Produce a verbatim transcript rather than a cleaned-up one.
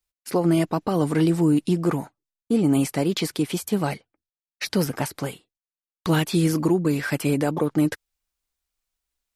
Словно я попала в ролевую игру или на исторический фестиваль. Что за косплей? Платье из грубой, хотя и добротной ткани.